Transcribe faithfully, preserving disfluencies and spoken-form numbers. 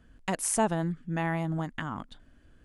At seven, Marian went out.